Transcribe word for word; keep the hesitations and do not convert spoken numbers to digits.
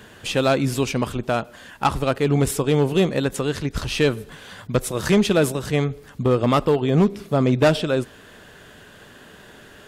הממשלה היא זו שמחליטה אך ורק אילו מסרים עוברים, אלא צריך להתחשב בצרכים של האזרחים, ברמת האוריינות והמידע של האזרחים.